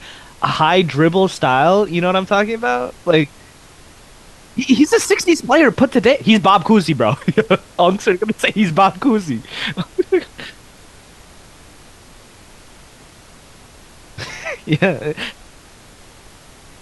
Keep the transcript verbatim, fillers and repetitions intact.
high dribble style. You know what I'm talking about? Like, he's a sixties player put today. He's Bob Cousy, bro. I'm gonna say he's Bob Cousy. Yeah.